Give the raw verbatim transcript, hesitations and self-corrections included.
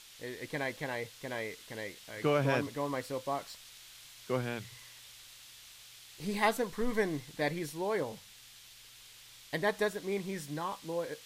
Can I, can I, can I, can I uh, go ahead. Go on, go on my soapbox? Go ahead. He hasn't proven that he's loyal. And that doesn't mean he's not loyal.